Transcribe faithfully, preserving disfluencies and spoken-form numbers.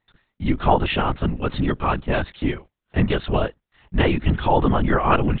You call the shots on what's in your podcast queue. And guess what? Now you can call them on your auto